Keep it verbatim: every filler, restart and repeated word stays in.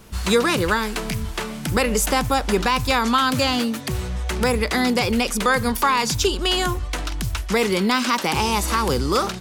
You're ready, right? Ready to step up your backyard mom game? Ready to earn that next burger and fries cheat meal? Ready to not have to ask how it looked?